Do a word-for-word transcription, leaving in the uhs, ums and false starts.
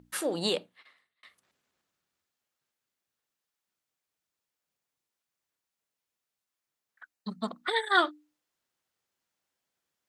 副业。